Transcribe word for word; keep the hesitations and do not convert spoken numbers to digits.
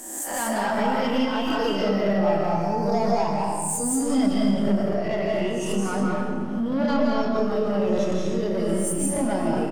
ನೂರ ಮೂವತ್ತು